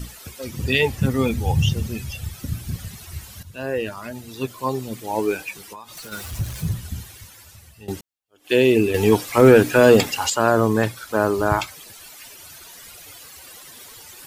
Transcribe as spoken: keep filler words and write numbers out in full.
Ik vind het roeibox, dat is. Nee, ja, en ze kan het wel weer wachten. In deel en je probeert het in te staan met wel.